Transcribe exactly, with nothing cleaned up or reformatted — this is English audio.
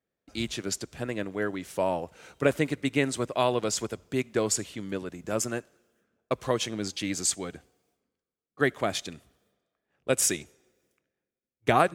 Each of us, depending on where we fall. But I think it begins with all of us with a big dose of humility, doesn't it? Approaching him as Jesus would. Great question. Let's see. God